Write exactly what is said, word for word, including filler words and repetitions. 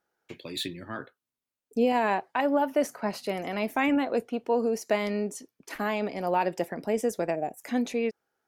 place in your heart? Yeah, I love this question. And I find that with people who spend time in a lot of different places, whether that's countries,